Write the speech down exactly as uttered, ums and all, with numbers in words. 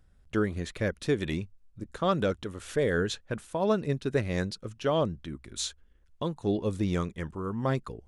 During his captivity, the conduct of affairs had fallen into the hands of John Ducas, uncle of the young Emperor Michael.